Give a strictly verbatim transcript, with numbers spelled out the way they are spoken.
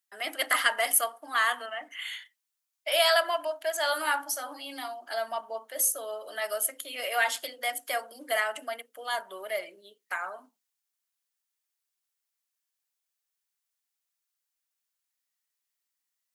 porque tá aberto só pra um lado, né? E ela é uma boa pessoa, ela não é uma pessoa ruim, não. Ela é uma boa pessoa. O negócio é que eu acho que ele deve ter algum grau de manipulador ali e tal.